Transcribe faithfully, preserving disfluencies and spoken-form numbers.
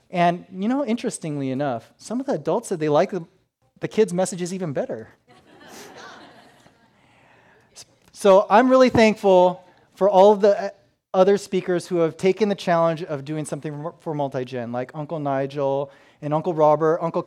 And, you know, interestingly enough, some of the adults said they like the, the kids' messages even better. So I'm really thankful for all of the other speakers who have taken the challenge of doing something for multi-gen, like Uncle Nigel and Uncle Robert, Uncle